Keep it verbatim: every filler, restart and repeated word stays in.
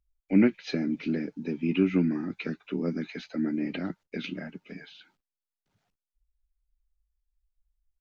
Un exemple de virus humà que actua d'aquesta manera és l'herpes.